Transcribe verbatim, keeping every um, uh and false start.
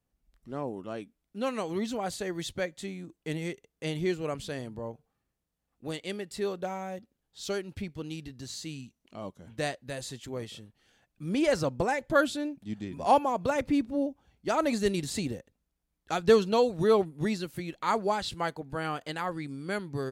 No, like no, no. The reason why I say respect to you, and it, and here's what I'm saying, bro. When Emmett Till died, certain people needed to see oh, okay. that that situation. Okay. Me as a black person, you did. All my black people, y'all niggas didn't need to see that. I, there was no real reason for you. I watched Michael Brown, and I remember